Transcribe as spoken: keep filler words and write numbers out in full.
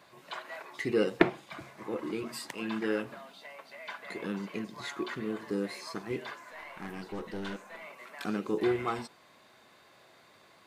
to the I've got links in the um, in the description of the site, and I got the and I got all my